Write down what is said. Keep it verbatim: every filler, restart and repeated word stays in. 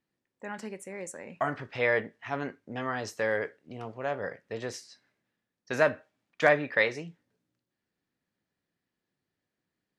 They don't take it seriously. Aren't prepared, haven't memorized their, you know, whatever. They just... Does that drive you crazy?